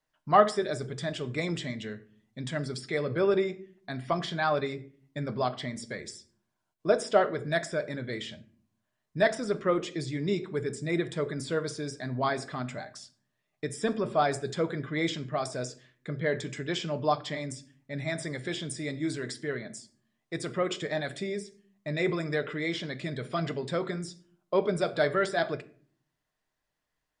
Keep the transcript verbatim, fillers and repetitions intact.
marks it as a potential game changer in terms of scalability and functionality in the blockchain space. Let's start with Nexa innovation. Nexa's approach is unique with its native token services and Wise contracts. It simplifies the token creation process compared to traditional blockchains, enhancing efficiency and user experience. Its approach to N F Ts, enabling their creation akin to fungible tokens, opens up diverse applications.